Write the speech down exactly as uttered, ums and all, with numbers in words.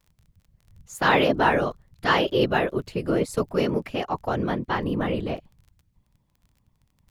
চাৰে বাৰ। তাই এইবাৰ উঠি গৈ চকুৱে মুখে অকণমান পানী মাৰিলে।